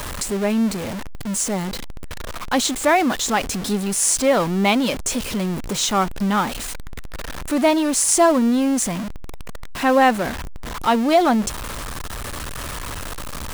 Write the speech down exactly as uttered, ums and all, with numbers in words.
to the reindeer and said, "I should very much like to give you still many a tickling with the sharp knife, for then you are so amusing. However, I will unt-